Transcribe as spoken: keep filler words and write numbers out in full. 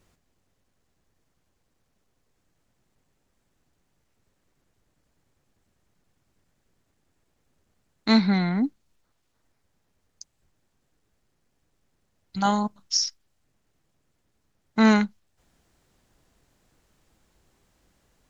Uhum. Nossa. Hum.